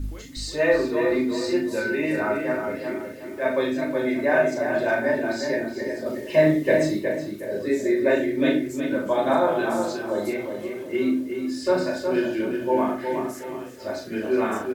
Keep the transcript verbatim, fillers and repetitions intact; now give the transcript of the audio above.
succès ou nos réussites dominent en tant que la politique familiale, ça nous amène aussi à une question qualitative, c'est-à-dire d'évaluer le bonheur de nos citoyens. Et, et ça, ça se mesure pas en ça se mesure en